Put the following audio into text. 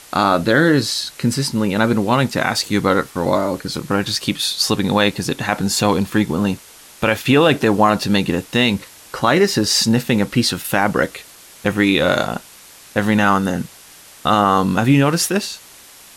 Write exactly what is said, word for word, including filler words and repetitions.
uh, there is consistently, and I've been wanting to ask you about it for a while, because but it just keeps slipping away because it happens so infrequently. But I feel like they wanted to make it a thing. Klytus is sniffing a piece of fabric every uh, every now and then. Um, have you noticed this?